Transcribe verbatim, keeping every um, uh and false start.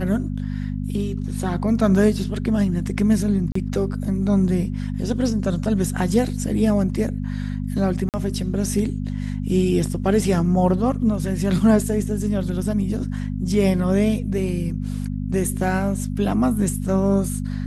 Y te estaba contando de ellos porque imagínate que me salió un TikTok en donde ellos se presentaron tal vez ayer, sería o antier, en la última fecha en Brasil, y esto parecía Mordor. No sé si alguna vez te viste El Señor de los Anillos, lleno de, de, de estas flamas, de estos